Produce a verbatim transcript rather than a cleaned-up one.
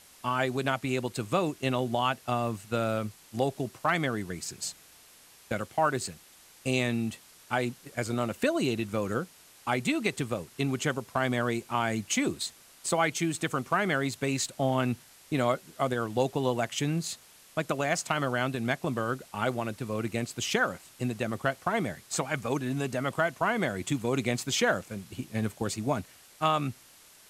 I would not be able to vote in a lot of the local primary races that are partisan. And I, as an unaffiliated voter, I do get to vote in whichever primary I choose. So I choose different primaries based on, you know, are there local elections? Like the last time around in Mecklenburg, I wanted to vote against the sheriff in the Democrat primary. So I voted in the Democrat primary to vote against the sheriff. And, he, and of course, he won. Um,